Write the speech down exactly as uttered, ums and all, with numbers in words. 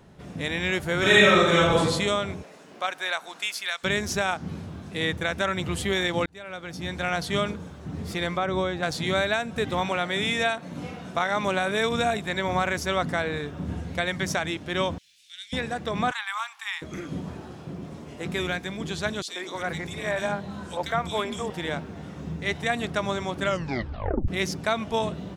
En enero y febrero, donde la oposición, parte de la justicia y la prensa eh, trataron inclusive de voltear a la Presidenta de la Nación. Sin embargo, ella siguió adelante, tomamos la medida, pagamos la deuda y tenemos más reservas que al, que al empezar. Y, pero para mí el dato más relevante es que durante muchos años se dijo que Argentina era o campo o industria. Este año estamos demostrando es campo